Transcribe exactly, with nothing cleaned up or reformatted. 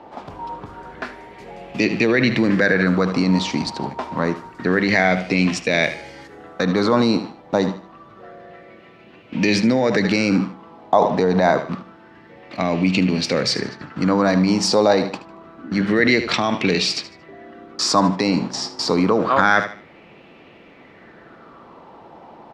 they're already doing better than what the industry is doing, right? They already have things that, like, there's only, like, there's no other game out there that uh, we can do in Star Citizen. You know what I mean? So, like, you've already accomplished some things, so you don't oh. have